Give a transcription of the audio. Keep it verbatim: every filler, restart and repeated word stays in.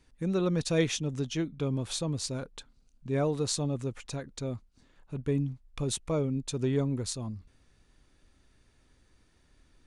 In the limitation of the dukedom of Somerset, the elder son of the Protector had been postponed to the younger son.